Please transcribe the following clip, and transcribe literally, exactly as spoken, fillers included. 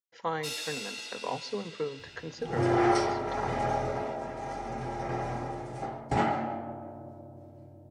Qualifying tournaments have also improved considerably in recent times.